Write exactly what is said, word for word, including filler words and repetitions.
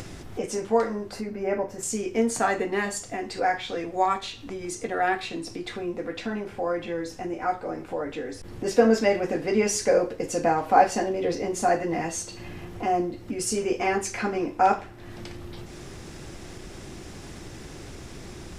It's important to be able to see inside the nest and to actually watch these interactions between the returning foragers and the outgoing foragers. This film was made with a videoscope. It's about five centimeters inside the nest, and you see the ants coming up